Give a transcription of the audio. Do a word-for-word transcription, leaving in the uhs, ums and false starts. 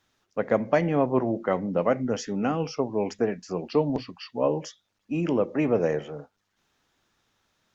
La campanya va provocar un debat nacional sobre els drets dels homosexuals i la privadesa.